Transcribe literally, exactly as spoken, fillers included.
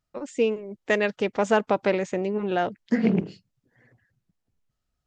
sin tener que pasar papeles en ningún lado.